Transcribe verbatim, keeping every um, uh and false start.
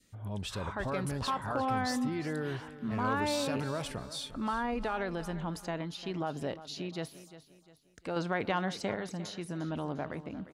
Homestead Harkins Apartments, Popcorn, Harkins Theater, and my, over seven restaurants. My daughter lives in Homestead, and she loves it. She just goes right down her stairs, and she's in the middle of everything.